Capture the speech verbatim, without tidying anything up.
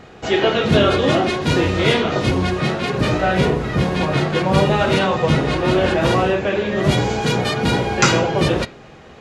Cierta temperatura se quema. Cuando quemamos un área o cuando no le dejamos área de peligro, tenemos protección.